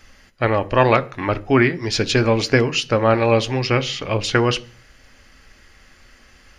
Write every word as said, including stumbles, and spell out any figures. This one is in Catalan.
En el pròleg, Mercuri, missatger dels déus, demana a les muses el seu espòs.